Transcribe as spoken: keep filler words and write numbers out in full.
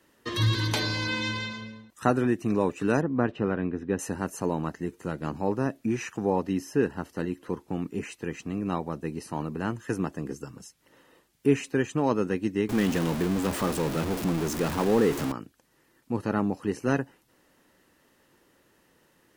Qadrli tinglovchilar, barchalaringizga sihat salomatlik tilagan holda Ishq vodiysi haftalik turkum eshittirishning navbatdagi soni bilan xizmatingizdamiz. Eshittirishni odatdagidek men janob Muzaffarzoda hukmingizga havola etaman. Muhtaram muxlislar,